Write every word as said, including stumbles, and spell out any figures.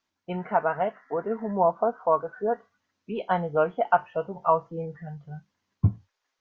Im Kabarett wurde humorvoll vorgeführt, wie eine solche Abschottung aussehen könnte.